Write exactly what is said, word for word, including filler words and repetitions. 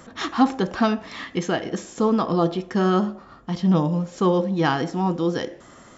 half the time it's like so not logical I don't know so ya it's one of those that